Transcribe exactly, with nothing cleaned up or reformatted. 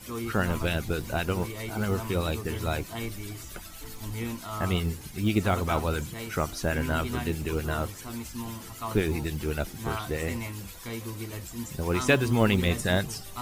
current event, but I don't. I never feel like there's like. I mean, you can talk about whether Trump said enough or didn't do enough. Clearly, he didn't do enough the first day. And what he said this morning made sense.